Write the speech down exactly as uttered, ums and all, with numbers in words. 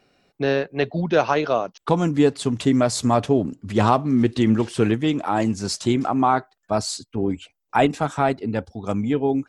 eine, eine gute Heirat. Kommen wir zum Thema Smart Home. Wir haben mit dem Luxor Living ein System am Markt, was durch Einfachheit in der Programmierung